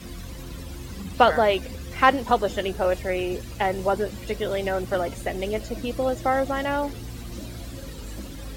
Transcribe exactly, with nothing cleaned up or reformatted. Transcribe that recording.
but, like, hadn't published any poetry and wasn't particularly known for, like, sending it to people, as far as I know.